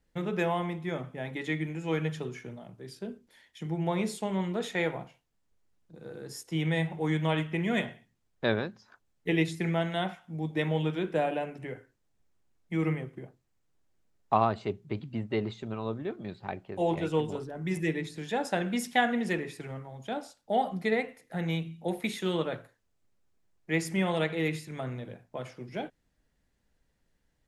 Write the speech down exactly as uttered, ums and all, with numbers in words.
da devam ediyor. Yani gece gündüz oyuna çalışıyor neredeyse. Şimdi bu Mayıs sonunda şey var. Ee, Steam'e oyunlar yükleniyor ya. Evet. Eleştirmenler bu demoları değerlendiriyor. Yorum yapıyor. Aa şey peki biz de eleştirmen olabiliyor muyuz herkes yani Olacağız kim olacağız. o? Yani biz de eleştireceğiz. Hani biz kendimiz eleştirmen olacağız. O direkt hani official olarak, resmi olarak eleştirmenlere başvuracak.